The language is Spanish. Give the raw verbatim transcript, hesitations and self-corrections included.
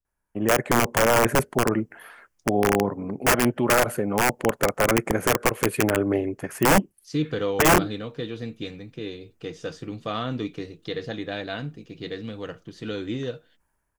familiar que uno paga a veces por, el- por aventurarse, ¿no? Por tratar de crecer profesionalmente, ¿sí? Sí, pero me Pero imagino que ellos entienden que, que estás triunfando y que quieres salir adelante y que quieres mejorar tu estilo de vida.